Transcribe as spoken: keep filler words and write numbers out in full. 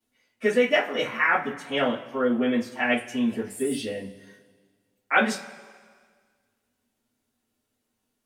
because they definitely have the talent for a women's tag team Yes. division. I'm just